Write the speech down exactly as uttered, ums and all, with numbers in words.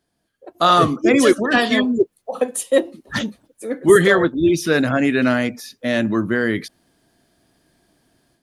Um, anyway, we're here, we're here with Lisa and Honey tonight, and we're very excited.